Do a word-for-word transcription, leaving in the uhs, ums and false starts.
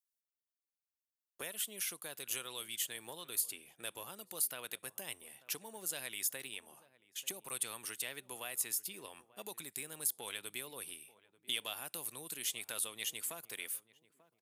Перш ніж шукати джерело вічної молодості, непогано поставити питання, чому ми взагалі старіємо? Що протягом життя відбувається з тілом або клітинами з погляду біології? Є багато внутрішніх та зовнішніх факторів,